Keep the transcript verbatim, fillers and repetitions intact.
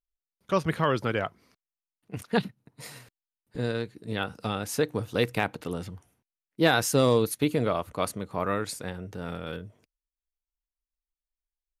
Cosmic horrors, no doubt. uh, yeah, uh, sick with late capitalism. Yeah, so speaking of cosmic horrors and uh,